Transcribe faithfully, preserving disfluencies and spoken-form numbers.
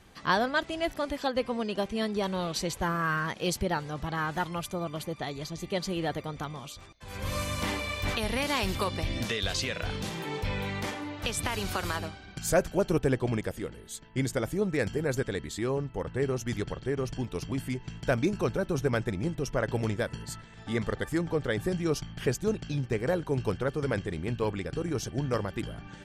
Adán Martínez, concejal de comunicación, ya nos está esperando para darnos todos los detalles, así que enseguida te contamos. Herrera en COPE. De la Sierra. Estar informado. S A T cuatro Telecomunicaciones. Instalación de antenas de televisión, porteros, videoporteros, puntos wifi, también contratos de mantenimientos para comunidades. Y en protección contra incendios, gestión integral con contrato de mantenimiento obligatorio según normativa.